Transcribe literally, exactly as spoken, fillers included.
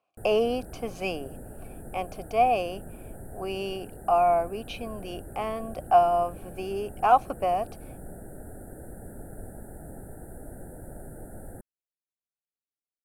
A to Z. And today we are reaching the end of the alphabet.